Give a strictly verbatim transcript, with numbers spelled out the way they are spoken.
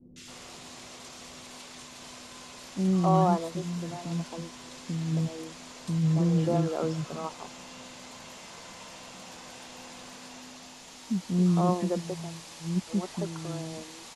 آه، أنا لسه بقى ما دخلتش النايم، كان جامد أوي الصراحة. آه، بجد كان مضحك و